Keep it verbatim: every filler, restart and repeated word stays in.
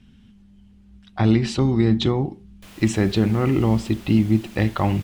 Aliso Viejo is a general law city with a county.